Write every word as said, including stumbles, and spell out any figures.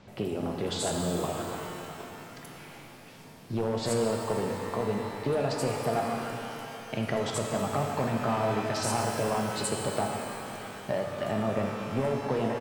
kiihonnut jossain muualla. Joo, se ei ole kovin, kovin työläs tehtävä. Enkä usko, että tämä kakkonenkaan oli tässä harjoitellaan nyt sitten tota, noiden joukkojen